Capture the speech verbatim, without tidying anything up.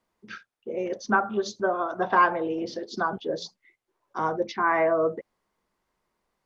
Okay, it's not just the, the family, so it's not just uh, the child.